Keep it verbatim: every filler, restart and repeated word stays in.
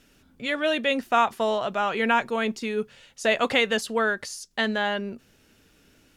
You're really being thoughtful about, you're not going to say, okay, this works, and then